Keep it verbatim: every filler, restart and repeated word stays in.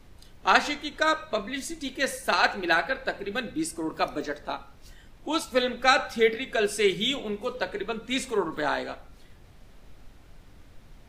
आशिकी का पब्लिसिटी के साथ मिलाकर तकरीबन बीस करोड़ का बजट था। उस फिल्म का थिएट्रिकल से ही उनको तकरीबन तीस करोड़ रुपए आएगा।